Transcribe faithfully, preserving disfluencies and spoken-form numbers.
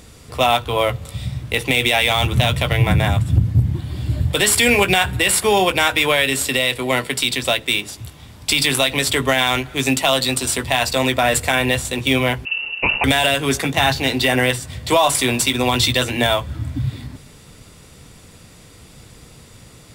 clock, or if maybe I yawned without covering my mouth. But this student would not, this school would not be where it is today if it weren't for teachers like these. Teachers like Mister Brown, whose intelligence is surpassed only by his kindness and humor. Mister Mehta, who is compassionate and generous to all students, even the ones she doesn't know.